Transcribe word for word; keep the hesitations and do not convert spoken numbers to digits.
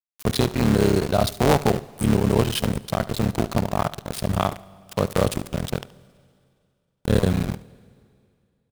For eksempel med Lars Borgergaard i Novo Nordisk, som jeg betragter som en god kammerat, og som har for fyrre tusind ansatte. Øhm,